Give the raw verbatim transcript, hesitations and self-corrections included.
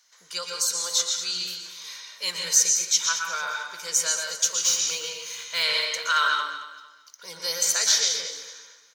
guilt and so much grief in her sacral chakra because of the choice she made. And um, in the session,